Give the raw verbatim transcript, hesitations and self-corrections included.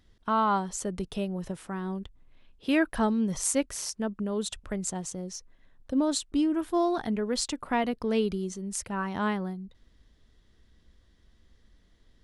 "Ah," said the king with a frown, "here come the six snub-nosed princesses, the most beautiful and aristocratic ladies in Sky Island."